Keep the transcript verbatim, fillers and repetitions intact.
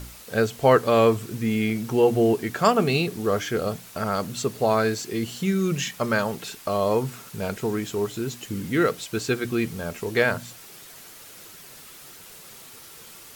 As part of the global economy, Russia uh, supplies a huge amount of natural resources to Europe, specifically natural gas.